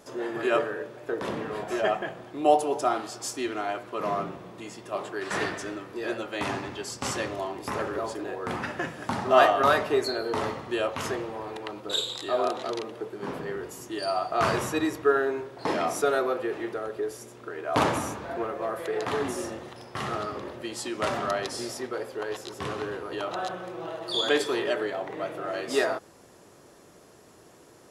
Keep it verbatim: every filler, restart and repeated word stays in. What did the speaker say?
My yep. thirteen-year-old. Yeah. Multiple times, Steve and I have put on D C Talk's Greatest Hits in the yeah. in the van and just sing along with every single word. Riot Cave's another like yep. sing along one, but yeah. I wouldn't I wouldn't put them in favorites. Yeah. Uh, As Cities Burn, yeah. Son I Loved You at Your Darkest. Great album. That's one of our favorites. Um, Visu by Thrice. Visu by Thrice is another like. Yep. Basically every album by Thrice. Yeah.